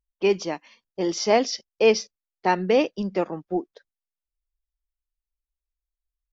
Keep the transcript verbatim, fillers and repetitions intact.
queja els cels és també interromput.